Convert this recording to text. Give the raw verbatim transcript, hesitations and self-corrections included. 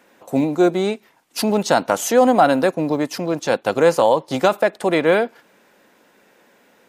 공급이 충분치 않다. 수요는 많은데 공급이 충분치 않다. 그래서 기가팩토리를